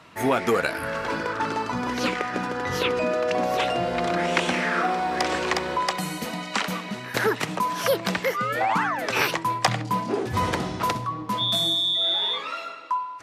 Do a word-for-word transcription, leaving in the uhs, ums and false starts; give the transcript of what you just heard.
Voadora.